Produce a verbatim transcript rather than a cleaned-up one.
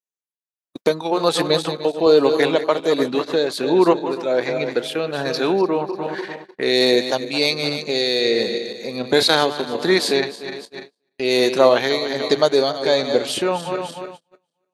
Tengo conocimiento un poco de lo que es la parte de la industria de seguros, porque trabajé en inversiones de seguros, eh, también en, eh, en empresas automotrices, eh, trabajé en temas de banca de inversión,